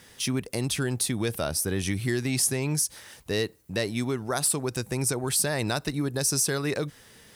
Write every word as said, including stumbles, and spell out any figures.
that you would enter into with us, that as you hear these things, that that you would wrestle with the things that we're saying, not that you would necessarily agree,